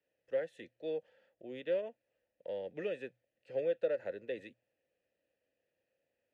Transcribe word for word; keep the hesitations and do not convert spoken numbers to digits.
할 수 있고, 오히려 어 물론 이제 경우에 따라 다른데 이제